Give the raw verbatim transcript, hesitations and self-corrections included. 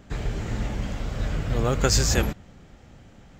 Valla kaset yap.